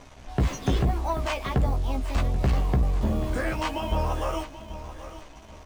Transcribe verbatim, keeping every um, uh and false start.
Even on red, I don't answer.